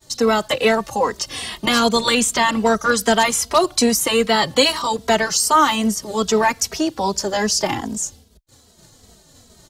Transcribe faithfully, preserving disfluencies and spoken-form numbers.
throughout the airport. Now, the Laystand workers that I spoke to say that they hope better signs will direct people to their stands.